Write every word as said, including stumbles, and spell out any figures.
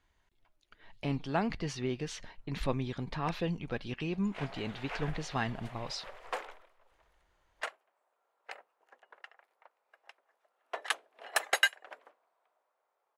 Entlang des Weges informieren Tafeln über die Reben und die Entwicklung des Weinanbaus.